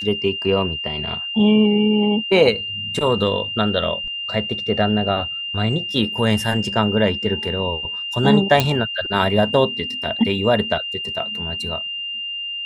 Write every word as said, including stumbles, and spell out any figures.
連れて行くよ、みたいな。へえ。で、ちょうど、なんだろう、帰ってきて旦那が、毎日公園さんじかんぐらい行ってるけど、こんなにうん。大変なんだな、ありがとうって言ってた。で、言われたって言ってた、友達が。